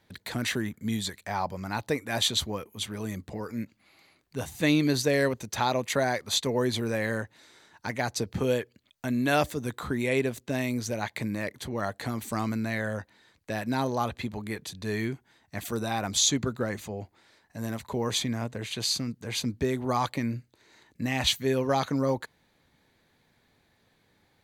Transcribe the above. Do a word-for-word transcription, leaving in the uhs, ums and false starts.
country music album. And I think that's just what was really important. The theme is there with the title track. The stories are there. I got to put enough of the creative things that I connect to where I come from in there that not a lot of people get to do. And for that, I'm super grateful. And then, of course, you know, there's just some, there's some big rockin' Nashville rock and roll